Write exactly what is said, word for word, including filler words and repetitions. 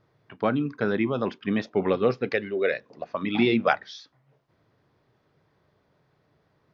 Topònim que deriva dels primers pobladors d'aquest llogaret, la família Ibars.